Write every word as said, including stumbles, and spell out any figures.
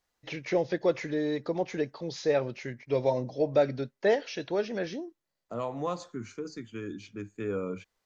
Tu, tu en fais quoi? Tu les, comment tu les conserves? Tu, tu dois avoir un gros bac de terre chez toi, j'imagine? Alors moi, ce que je fais, c'est que je les, je les fais, euh,